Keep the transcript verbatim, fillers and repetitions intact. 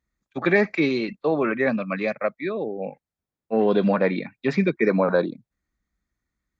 ¿Tú crees que todo volvería a la normalidad rápido o, o demoraría? Yo siento que demoraría.